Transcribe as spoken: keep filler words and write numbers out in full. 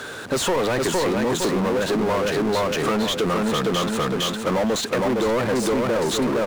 As far as I could see, most of them are let in lodgings, furnished and unfurnished, and almost every door has three bells to it.